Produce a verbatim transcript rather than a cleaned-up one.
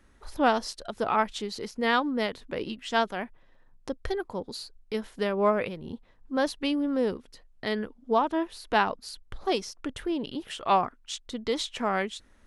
thrust of the arches is now met by each other, the pinnacles, if there were any, must be removed, and water spouts placed between each arch to discharge